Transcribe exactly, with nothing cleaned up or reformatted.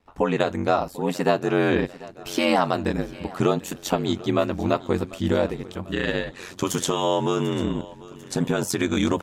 폴리라든가 소시다드를 피해야만 되는 뭐 그런 추첨이 있기만을 모나코에서 빌어야 되겠죠. 예, 저 추첨은 챔피언스리그 유로파